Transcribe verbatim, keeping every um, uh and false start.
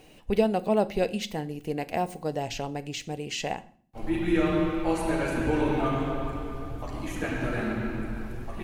hogy annak alapja Isten létének elfogadása, megismerése. A Biblia azt nevezi bolondnak, aki istentelen,